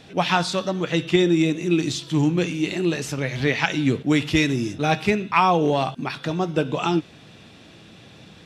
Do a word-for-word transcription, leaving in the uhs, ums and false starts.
waxaasoo dhan waxay keenayeen in la istuhumo iyo in la isriixriixa iyo way keenayeen laakiin caawa maxkamadda go'aan